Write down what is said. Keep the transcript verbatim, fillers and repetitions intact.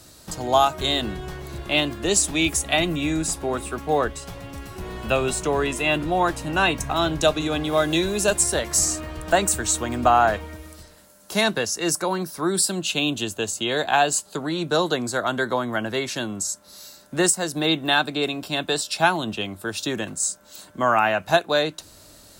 to lock in, and this week's N U Sports Report. Those stories and more tonight on W N U R News at six. Thanks for swinging by. Campus is going through some changes this year as three buildings are undergoing renovations. This has made navigating campus challenging for students. Mariah Petway